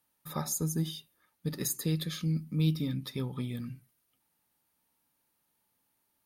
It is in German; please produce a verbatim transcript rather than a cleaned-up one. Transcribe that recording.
befasste sich mit ästhetischen Medientheorien.